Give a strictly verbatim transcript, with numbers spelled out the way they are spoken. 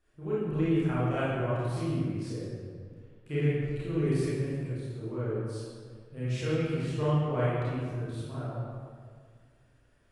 You wouldn't believe how glad we are to see you, he said, giving peculiar significance to the words, then showing his strong white teeth in a smile.